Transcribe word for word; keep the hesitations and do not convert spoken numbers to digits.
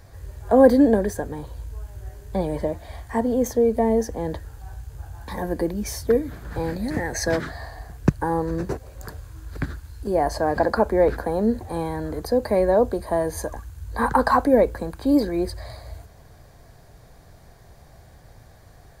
Oh, I didn't notice that my... Anyway, sorry. Happy Easter, you guys, and have a good Easter. And yeah, so, um, yeah, so I got a copyright claim, and it's okay, though, because... A copyright claim. Jeez, Reese.